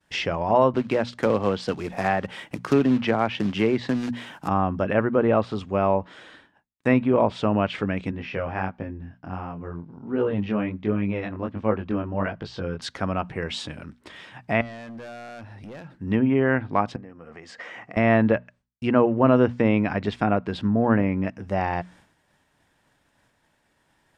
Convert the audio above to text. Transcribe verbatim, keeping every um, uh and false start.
show, all of the guest co-hosts that we've had, including Josh and Jason, um, but everybody else as well. Thank you all so much for making the show happen. Uh, we're really enjoying doing it, and I'm looking forward to doing more episodes coming up here soon. And uh, yeah, new year, lots of new movies. And you know, one other thing, I just found out this morning that